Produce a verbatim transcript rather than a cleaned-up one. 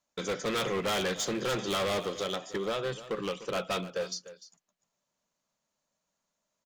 de zonas rurales son trasladados a las ciudades por los tratantes.